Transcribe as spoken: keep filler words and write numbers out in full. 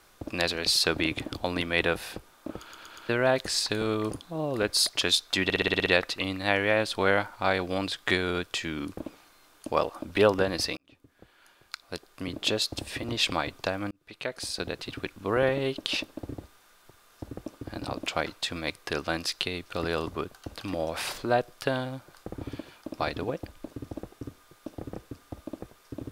Nether is so big, only made of netherrack, so oh, let's just do that in areas where I won't go to, well, build anything. Let me just finish my diamond pickaxe so that it would break, and I'll try to make the landscape a little bit more flat, uh, by the way.